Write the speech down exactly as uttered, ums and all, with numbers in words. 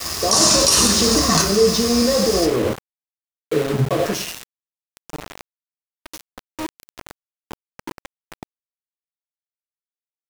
daha çok şirketin geleceğine doğru e, bakış.